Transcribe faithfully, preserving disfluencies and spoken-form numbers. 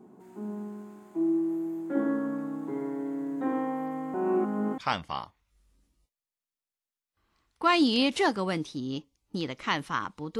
看法。关于这个问题，你的看法不对。